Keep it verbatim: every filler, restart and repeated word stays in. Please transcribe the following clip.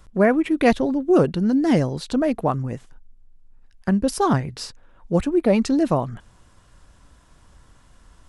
Where would you get all the wood and the nails to make one with? And besides, what are we going to live on?